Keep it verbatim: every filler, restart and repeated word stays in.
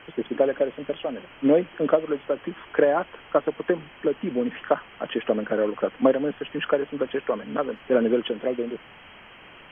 Este spitale care sunt persoanele. Noi, în cadrul legislativ creat ca să putem plăti, bonifica acești oameni care au lucrat. Mai rămâne să știm și care sunt acești oameni. Nu avem de la nivel central de unde